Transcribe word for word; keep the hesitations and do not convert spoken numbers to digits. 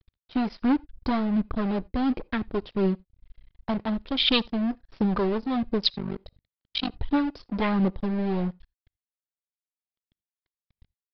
she swooped down upon a big apple-tree, and after shaking some golden apples from it, she pounced down upon the earth.